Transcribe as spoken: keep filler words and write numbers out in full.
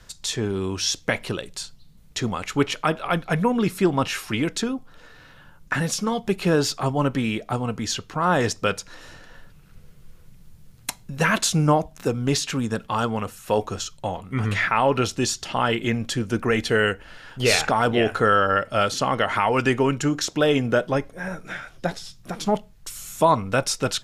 to speculate too much, which I, I, I normally feel much freer to. And it's not because I want to be I want to be surprised, but that's not the mystery that I want to focus on. Mm-hmm. Like, how does this tie into the greater yeah, Skywalker yeah. Uh, saga? How are they going to explain that? Like, uh, that's that's not fun. That's that's